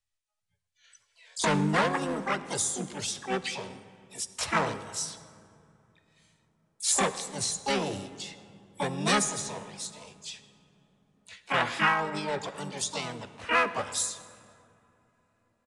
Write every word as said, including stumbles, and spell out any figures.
So knowing what the superscription is telling us sets the stage, the necessary stage, for how we are to understand the purpose